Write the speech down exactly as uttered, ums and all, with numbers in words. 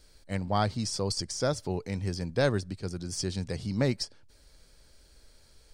and why he's so successful in his endeavors because of the decisions that he makes.